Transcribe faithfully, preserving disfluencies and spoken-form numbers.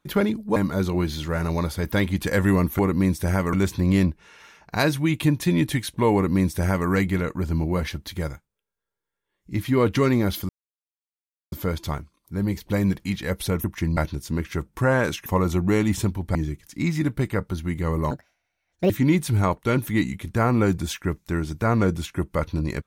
twenty. Well, as always, is Ryan. I want to say thank you to everyone for what it means to have a listening in as we continue to explore what it means to have a regular rhythm of worship together. If you are joining us for the first time, let me explain that each episode of Scripture in Latin, it's a mixture of prayer, it follows a really simple music. It's easy to pick up as we go along. If you need some help, don't forget you can download the script. There is a download the script button in the